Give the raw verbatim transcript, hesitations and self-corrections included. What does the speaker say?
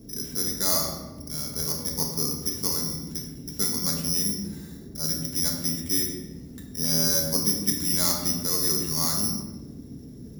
se říká, to je vlastně pod pixelovým označením disciplína flíčky, je poddisciplína freestyleového lyžování.